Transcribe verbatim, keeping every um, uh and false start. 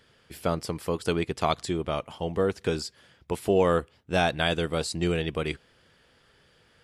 We found some folks that we could talk to about home birth, because before that, neither of us knew anybody